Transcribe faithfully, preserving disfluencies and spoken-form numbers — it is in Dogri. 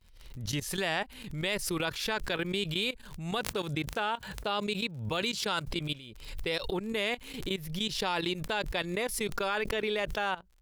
जिसलै में सुरक्षाकर्मी गी म्हत्तव दित्ता तां मिगी बड़ी शान्ति मिली ते उ'न्नै इसगी शालीनता कन्नै स्वीकार करी लैता।